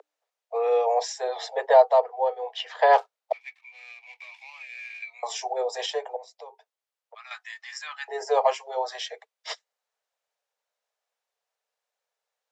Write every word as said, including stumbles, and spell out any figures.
Euh, on, se, on se mettait à table, moi et mon petit frère, avec mon, mon daron, et on se jouait aux échecs non-stop. Voilà, des, des heures et des heures à jouer aux échecs.